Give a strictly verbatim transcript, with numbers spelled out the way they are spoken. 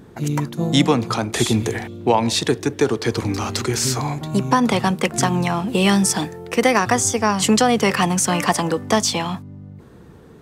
이번 간택인들 왕실의 뜻대로 되도록 놔두겠어. 이판 대감택 장녀 예연선, 그 댁 아가씨가 중전이 될 가능성이 가장 높다지요.